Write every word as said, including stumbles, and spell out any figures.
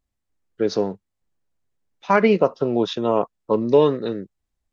그래서 파리 같은 곳이나 런던은